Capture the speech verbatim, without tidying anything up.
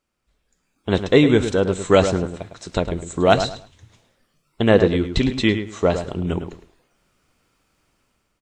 En het eeuwifte de freshen effect, så type in fresh, and add the utility fresh and node.